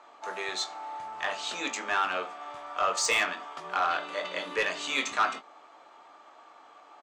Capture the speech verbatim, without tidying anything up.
produce a huge amount of, of salmon uh, and been a huge contribution.